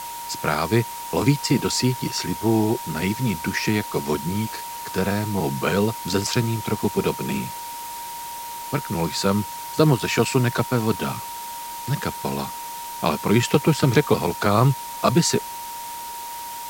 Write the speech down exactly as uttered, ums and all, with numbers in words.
Zprávy lovící do sítí slibů naivní duše jako vodník, kterému byl vzezřením trochu podobný. Mrknul jsem, zda mu ze šosu nekape voda. Nekapala, ale pro jistotu jsem řekl holkám, aby si